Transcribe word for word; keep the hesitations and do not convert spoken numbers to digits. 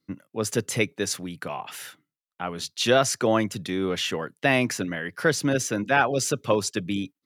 was to take this week off. I was just going to do a short thanks and Merry Christmas, and that was supposed to be